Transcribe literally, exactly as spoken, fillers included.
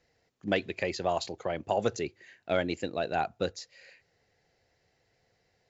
make the case of Arsenal crime poverty or anything like that, but